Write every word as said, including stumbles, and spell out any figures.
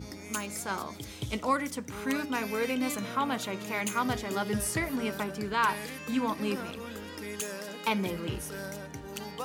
myself in order to prove my worthiness and how much I care and how much I love. And certainly if I do that, you won't leave me. And they leave.